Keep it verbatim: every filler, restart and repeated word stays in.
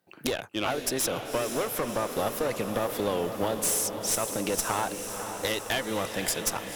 Yeah, you know? I would say so. But we're from Buffalo. I feel like in Buffalo, once something gets hot, it everyone thinks it's hot.